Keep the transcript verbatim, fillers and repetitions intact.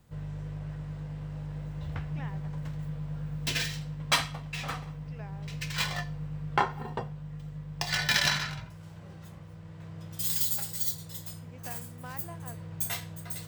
Claro, claro. Y tan mala.